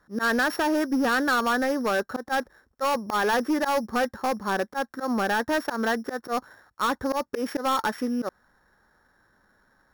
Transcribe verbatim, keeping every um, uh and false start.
नानासाहेब ह्या नावानय वळखतात तो बालाजीराव भट हो भारतातलो मराठा साम्राज्याचो आठवो पेशवा आशिल्लो।